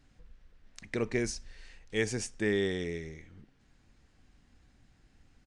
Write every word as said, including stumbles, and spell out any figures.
Creo que es, es este...